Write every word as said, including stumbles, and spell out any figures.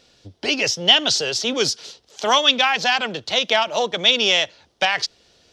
biggest nemesis. He was throwing guys at him to take out Hulkamania back.